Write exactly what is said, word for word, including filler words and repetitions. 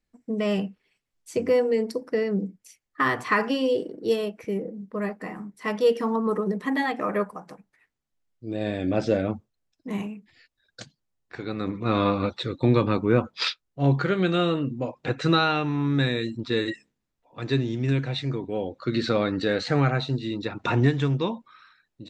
근데 지금은 조금 아, 자기의 그 뭐랄까요? 자기의 경험으로는 판단하기 어려울 것 같더라고요. 네, 맞아요. 네. 그거는 어, 저 공감하고요. 어, 그러면은 뭐 베트남에 이제 완전히 이민을 가신 거고 거기서 이제 생활하신 지 이제 한 반년 정도?